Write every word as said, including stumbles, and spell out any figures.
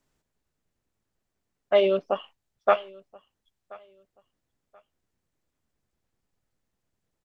ايوه صح. صح.